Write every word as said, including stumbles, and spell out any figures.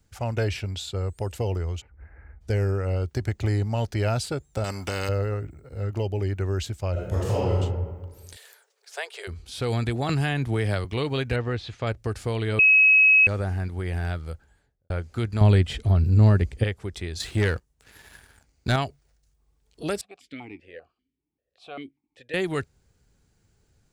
foundations uh, portfolios. They're uh, typically multi-asset and uh, uh, globally diversified portfolios. Thank you. So on the one hand, we have a globally diversified portfolio. On the other hand, we have uh, good knowledge on Nordic equities here. Now, let's get started here. So today we're